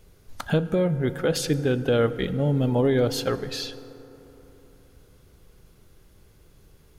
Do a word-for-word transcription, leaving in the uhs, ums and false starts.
Hepburn requested that there be no memorial service.